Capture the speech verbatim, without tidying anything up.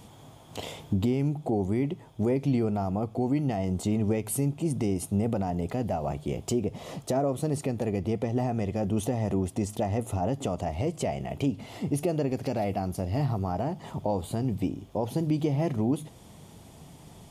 Game Covid वैक्लियो नामक Covid nineteen vaccine किस देश ने बनाने का दावा किया है। ठीक है, चार ऑप्शन इसके अंतर्गत ये, पहला है अमेरिका, दूसरा है रूस, तीसरा है भारत, चौथा है चाइना। ठीक, इसके अंतर्गत का राइट आंसर है हमारा ऑप्शन बी। ऑप्शन बी क्या है, रूस।